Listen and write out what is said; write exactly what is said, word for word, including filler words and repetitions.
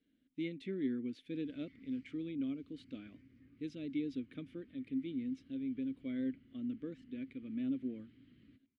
The interior was fitted up in a truly nautical style, his ideas of comfort and convenience having been acquired on the berth deck of a man-of-war.